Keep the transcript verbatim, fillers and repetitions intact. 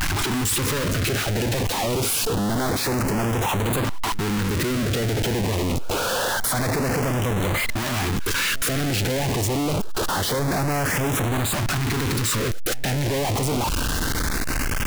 دكتور مصطفى اكيد حضرتك عارف ان انا شلت ماده حضرتك والمادتين بتوع دكتور ابراهيم، فانا كده كده مدبر فانا مش جاي اعتذر لك عشان انا خايف ان انا اسقط، انا كده كده سقطت، انا جاي اعتذر لك